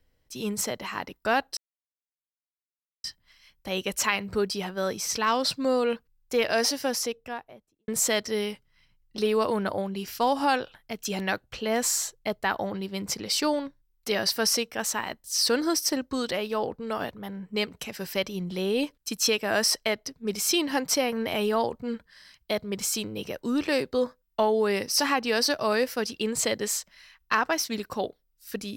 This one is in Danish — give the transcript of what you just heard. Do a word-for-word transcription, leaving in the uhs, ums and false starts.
De indsatte har det godt. Der ikke er tegn på, at de har været i slagsmål. Det er også for at sikre, at de indsatte lever under ordentlige forhold, at de har nok plads, at der er ordentlig ventilation. Det er også for at sikre sig, at sundhedstilbuddet er i orden, og at man nemt kan få fat i en læge. De tjekker også, at medicinhåndteringen er i orden, at medicinen ikke er udløbet. Og øh, så har de også øje for de indsattes arbejdsvilkår, fordi